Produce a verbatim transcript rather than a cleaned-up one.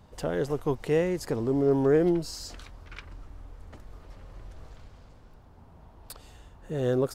Tires look okay. It's got aluminum rims. And looks